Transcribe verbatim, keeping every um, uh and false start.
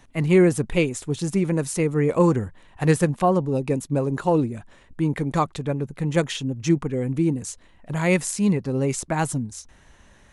And here is a paste which is even of savory odor, and is infallible against melancholia, being concocted under the conjunction of Jupiter and Venus, and I have seen it allay spasms.